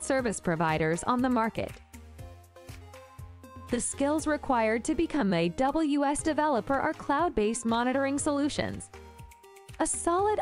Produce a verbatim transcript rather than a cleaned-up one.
service providers on the market. The skills required to become a W S developer are cloud-based monitoring solutions, a solid